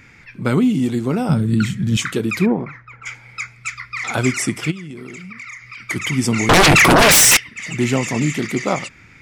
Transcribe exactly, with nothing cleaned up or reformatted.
Bah oui, les voilà, les, les Jukas des Tours, avec ces cris euh, que tous les embrouillards ont déjà entendus quelque part.